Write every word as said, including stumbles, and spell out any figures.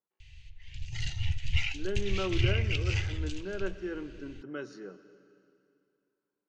Llan imawlan ur ḥemmlen ara tiremt n tmaziɣt.